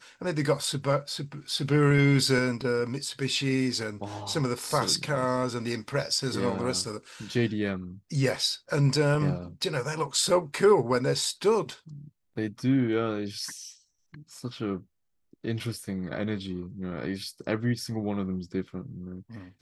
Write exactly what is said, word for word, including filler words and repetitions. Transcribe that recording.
I mean, they've got Suba- Sub- Subarus and uh, Mitsubishis and some of Oh, the so fast nice. cars and the Imprezas and all the Yeah. rest of them. J D M. Yes, and um, Yeah. you know, they look so cool when they're stood. They do, yeah. It's just such a interesting energy. You know, it's just every single one of them is different. You know. Mm.